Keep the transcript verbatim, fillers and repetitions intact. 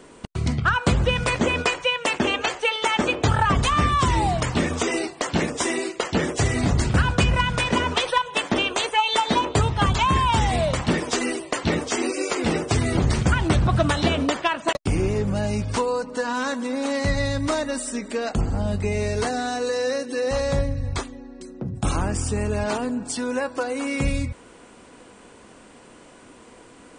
ఆశల అంచులపై